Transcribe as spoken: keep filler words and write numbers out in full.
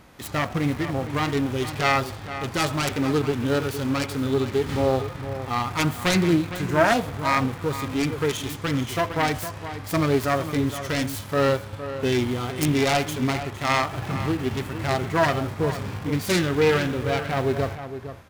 you start putting a bit more grunt into these cars, it does make them a little bit nervous and makes them a little bit more uh, unfriendly to drive. Um, of course, if you increase your spring and shock rates, some of these other things transfer the uh, N D H and make the car a completely different car to drive. And of course, you can see in the rear end of our car we've got, we've got